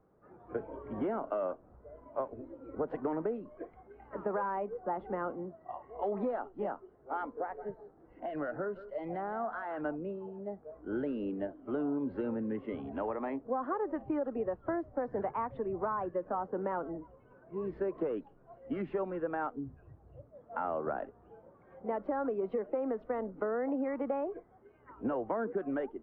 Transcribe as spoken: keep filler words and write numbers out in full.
Uh, yeah, uh, uh, what's it going to be? The ride, Splash Mountain. Uh, oh, yeah, yeah. I'm practiced and rehearsed, and now I am a mean, lean, flume zooming machine. Know what I mean? Well, how does it feel to be the first person to actually ride this awesome mountain? Piece of cake. You show me the mountain, I'll ride it. Now tell me, is your famous friend Vern here today? No, Vern couldn't make it.